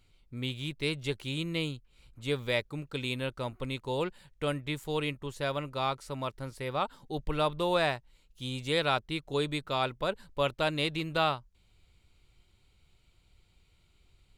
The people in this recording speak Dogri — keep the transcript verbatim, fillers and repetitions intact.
मिगी ते जकीन नेईं जे वैक्यूम क्लीनर कंपनी कोल चौबी इंटू सत्त गाह्क समर्थन सेवा उपलब्ध होऐ की जे राती कोई बी काल पर परता नेईं दिंदा।